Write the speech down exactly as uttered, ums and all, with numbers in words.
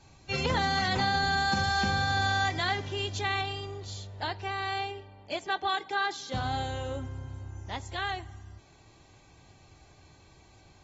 No key change. Okay, it's my podcast show. Let's go.